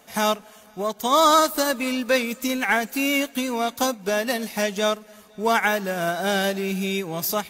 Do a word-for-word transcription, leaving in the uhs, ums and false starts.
حر وطاف بالبيت العتيق وقبل الحجر وعلى آله وصحبه